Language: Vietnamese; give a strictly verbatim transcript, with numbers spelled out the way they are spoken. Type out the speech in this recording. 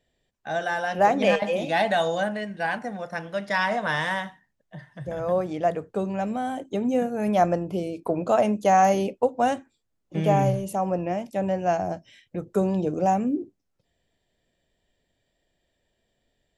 ờ là là kiểu Ráng như hai chị đẻ. gái đầu á nên ráng thêm một thằng con trai á mà. Trời ơi, vậy là được cưng lắm á. Giống như nhà mình thì cũng có em trai út á, em trai Ừ. sau mình á, cho nên là được cưng dữ lắm.